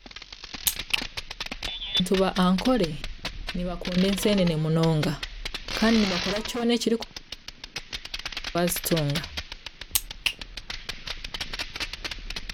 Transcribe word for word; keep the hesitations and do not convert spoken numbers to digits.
Tuba ankole nibakunda enseenene munonga kandi nibakola kyona ekiri bazitunga.